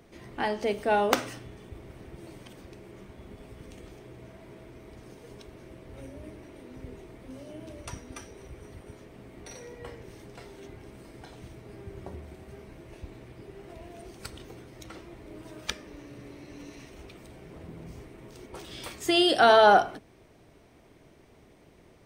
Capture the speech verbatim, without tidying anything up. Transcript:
I'll take out see uh